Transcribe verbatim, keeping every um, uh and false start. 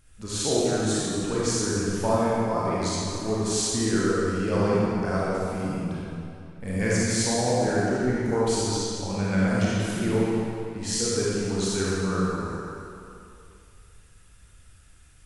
The soldiers would place their defiant bodies before the spear of the yelling battle fiend, and as he saw their dripping corpses on an imagined field, he said that he was their murderer.